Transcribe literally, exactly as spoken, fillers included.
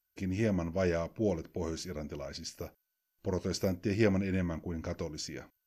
hieman vajaa puolet pohjois-irlantilaisista, protestanttien hieman enemmän kuin katolisia.